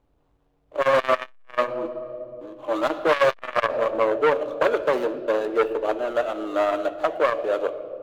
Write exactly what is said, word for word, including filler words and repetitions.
هناك موضوع مختلف يجب علينا أن نبحثه في هذا